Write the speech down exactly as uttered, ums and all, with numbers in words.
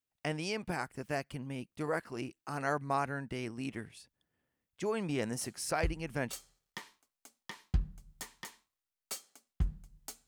and the impact that that can make directly on our modern day leaders. Join me in this exciting adventure.